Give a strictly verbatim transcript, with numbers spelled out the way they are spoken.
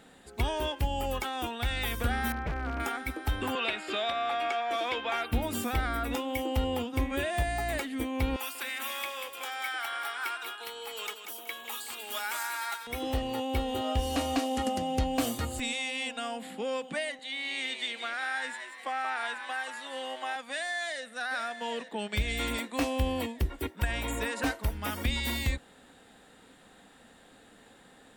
Como não lembrar do lençol bagunçado, do beijo sem roupa, do corpo suado. Se não for pedir demais, faz mais uma vez amor comigo, nem seja como amigo.